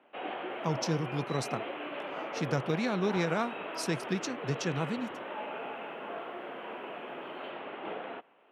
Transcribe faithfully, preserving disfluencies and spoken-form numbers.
au cerut lucrul ăsta. Și datoria lor era să explice de ce n-a venit.